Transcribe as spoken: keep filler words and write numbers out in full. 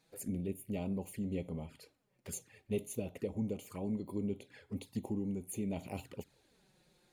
in den letzten Jahren noch viel mehr gemacht. Das Netzwerk der hundert Frauen gegründet und die Kolumne zehn nach acht auf